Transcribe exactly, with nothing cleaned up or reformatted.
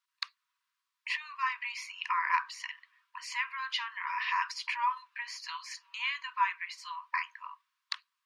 True vibrissae are absent, but several genera have strong bristles near the vibrissae angle.